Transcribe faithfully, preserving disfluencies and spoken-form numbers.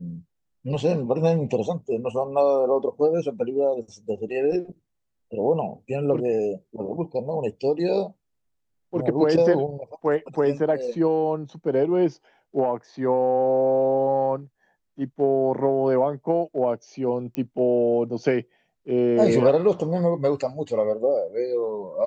No sé, me parecen interesantes. No son nada de los otros jueves, son películas de, de serie B, pero bueno, tienen lo Por- que, lo que buscan, ¿no? Una historia, una Porque pueden lucha, ser, un puede- pueden ser accidente. acción superhéroes o acción tipo robo de banco o acción tipo, no sé, Ah, y eh, superhéroes también me, me gustan mucho, la verdad. Veo,